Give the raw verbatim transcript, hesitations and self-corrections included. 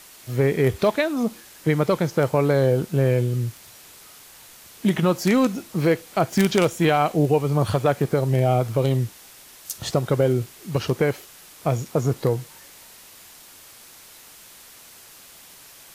וטוקנס, ועם הטוקנס אתה יכול לקנות ציוד, והציוד של עשייה הוא רוב הזמן חזק יותר מהדברים שאתה מקבל בשוטף, אז זה טוב.